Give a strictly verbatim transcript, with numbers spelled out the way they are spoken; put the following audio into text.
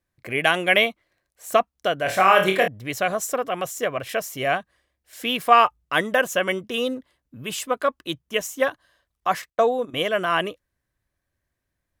क्रीडाङ्गणे सप्तदशाधिकद्विसहस्रतमस्य वर्षस्य FIFA under seventeen विश्वकप् इत्यस्य अष्टौ मेलनानि